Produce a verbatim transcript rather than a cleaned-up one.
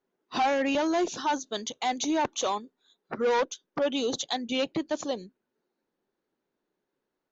Her real-life husband Andrew Upton wrote, produced and directed the film.